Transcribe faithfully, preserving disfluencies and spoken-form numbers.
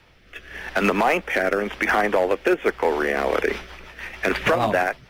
and the mind patterns behind all the physical reality. And from wow. that,